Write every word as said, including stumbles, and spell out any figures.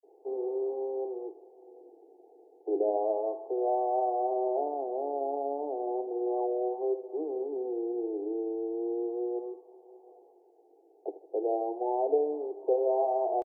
إلى قيام يوم الدين. السلام عليك يا